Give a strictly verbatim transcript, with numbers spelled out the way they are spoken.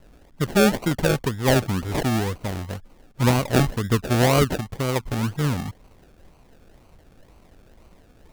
The first detective welcome to see us over, and I offered to provide support from him.